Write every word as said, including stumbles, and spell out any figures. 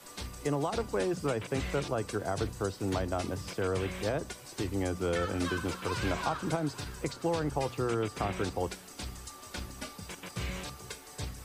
In a lot of ways that I think that like your average person might not necessarily get, speaking as a, a business person, that oftentimes exploring culture is conquering culture.